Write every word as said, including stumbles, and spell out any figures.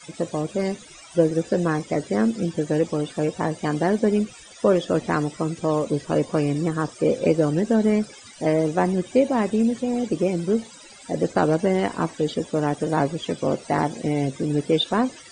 ارتباط زاگرس مرکزی هم انتظار بارش‌های پراکنده رو داریم. بارش‌ها کماکان تا روزهای پایانی هفته ادامه داره و نکته بعدی اینه که دیگه امروز به سبب افزایش سرعت وزش باد در جنوب کشور